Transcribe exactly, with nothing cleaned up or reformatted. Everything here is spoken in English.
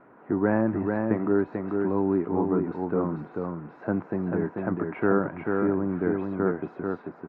He ran his ran fingers, fingers slowly over the stones, stones, sensing their temperature and feeling their surfaces.